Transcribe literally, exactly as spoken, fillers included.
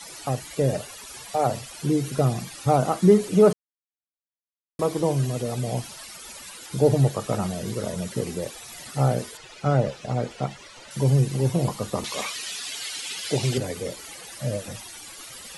あって、はい、美術館、はい、あ、で、東マクドームまではもうごふんもかからないぐらいの距離で、はい、はい、はい、あ、ごふん、ごふんはかかるか。ごふんぐらいで、え